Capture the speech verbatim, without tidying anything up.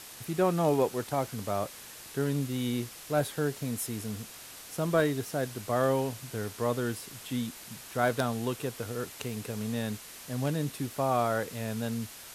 If you don't know what we're talking about, during the last hurricane season, somebody decided to borrow their brother's Jeep, drive down, look at the hurricane coming in, and went in too far, and then